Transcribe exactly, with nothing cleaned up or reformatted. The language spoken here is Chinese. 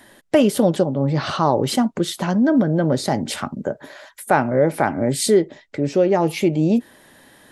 背诵这种东西好像不是他那么那么擅长的，反而反而是比如说要去理